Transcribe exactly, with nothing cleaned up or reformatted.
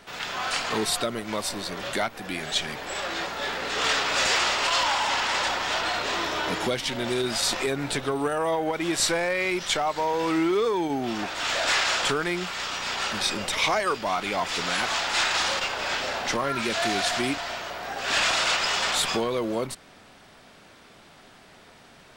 Those stomach muscles have got to be in shape. The question is into Guerrero. What do you say? Chavo Liu turning his entire body off the mat, trying to get to his feet. Spoiler once.